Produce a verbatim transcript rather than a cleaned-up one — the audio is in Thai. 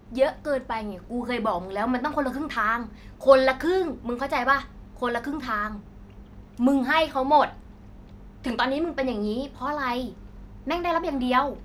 เยอะเกินไปไงกูเคยบอกมึงแล้วมันต้องคนละครึ่งทางคนละครึ่งมึงเข้าใจป่ะคนละครึ่งทางมึงให้เขาหมดถึงตอนนี้มึงเป็นอย่างนี้เพราะอะไรแม่งได้รับอย่างเดียว